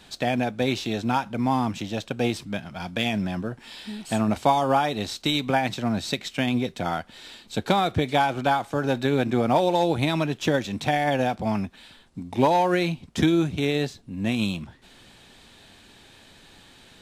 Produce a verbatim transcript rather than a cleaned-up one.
stand-up bass. She is not the mom. She's just a bass a band member. Yes. And on the far right is Steve Blanchard on a six-string guitar. So come up here, guys, without further ado, and do an old, old hymn of the church and tear it up on Glory to His Name.